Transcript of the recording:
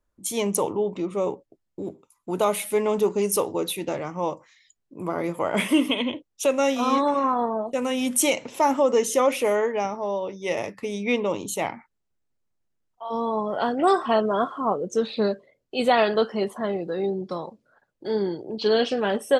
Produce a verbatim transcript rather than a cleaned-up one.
近走路，比如说五五到十分钟就可以走过去的，然后玩一会儿，相当于哦，相当于健饭后的消食儿，然后也可以运动一下。哦啊，那还蛮好的，就是一家人都可以参与的运动。嗯，真的是蛮羡